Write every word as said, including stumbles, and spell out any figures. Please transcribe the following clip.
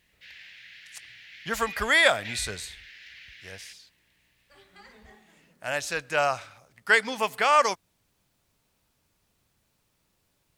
You're from Korea? And he says, yes. And I said, uh, great move of God.